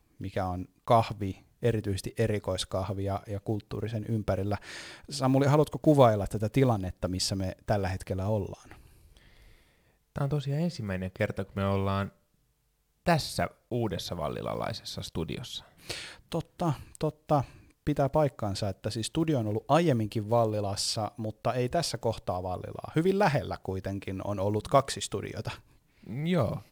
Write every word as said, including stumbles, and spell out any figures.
mikä on kahvi, erityisesti erikoiskahvi ja, ja kulttuurisen ympärillä. Samuli, haluatko kuvailla tätä tilannetta, missä me tällä hetkellä ollaan? Tämä on tosiaan ensimmäinen kerta, kun me ollaan tässä uudessa vallilalaisessa studiossa. Totta, totta. Pitää paikkansa, että siis studio on ollut aiemminkin Vallilassa, mutta ei tässä kohtaa Vallilaa. Hyvin lähellä kuitenkin on ollut kaksi studiota. Joo,